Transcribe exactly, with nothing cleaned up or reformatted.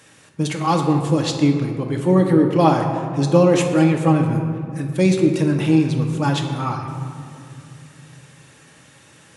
Mister Osborne flushed deeply, but before he could reply, his daughter sprang in front of him and faced Lieutenant Haynes with flashing eye.